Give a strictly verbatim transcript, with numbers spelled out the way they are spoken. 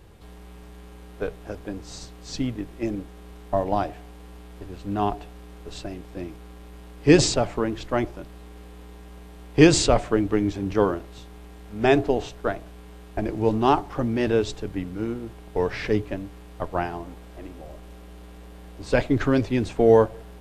that have been seeded in our life. It is not the same thing. His suffering strengthens. His suffering brings endurance, mental strength, and it will not permit us to be moved or shaken around anymore. In Second Corinthians four,